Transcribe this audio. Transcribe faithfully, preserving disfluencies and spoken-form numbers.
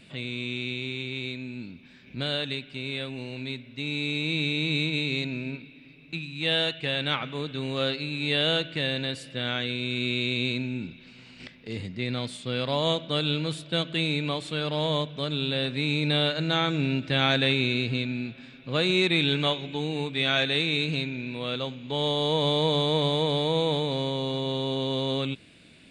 الرحيم مالك يوم الدين إياك نعبد وإياك نستعين اهدنا الصراط المستقيم صراط الذين أنعمت عليهم غير المغضوب عليهم ولا الضالين.